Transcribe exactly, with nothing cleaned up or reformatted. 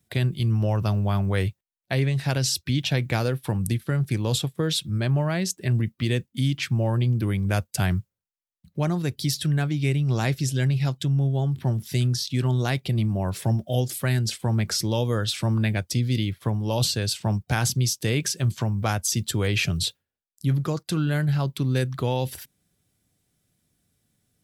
in more than one way. I even had a speech I gathered from different philosophers memorized and repeated each morning during that time. One of the keys to navigating life is learning how to move on from things you don't like anymore, from old friends, from ex-lovers, from negativity, from losses, from past mistakes, and from bad situations. You've got to learn how to let go of